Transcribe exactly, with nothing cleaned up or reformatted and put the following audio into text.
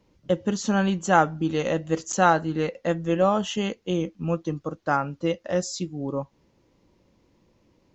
È personalizzabile, è versatile, è veloce e, molto importante, è sicuro.